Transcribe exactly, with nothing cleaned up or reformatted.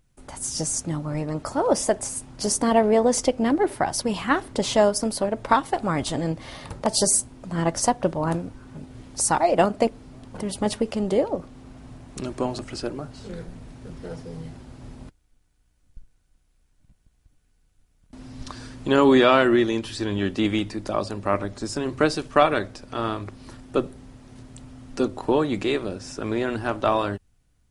That's just nowhere even close. That's just not a realistic number for us. We have to show some sort of profit margin, and that's just not acceptable. I'm, I'm sorry, I don't think there's much we can do. No podemos ofrecer más. You know, we are really interested in your D V two thousand product. It's an impressive product, um, but the quote you gave us, a million and a half dollars,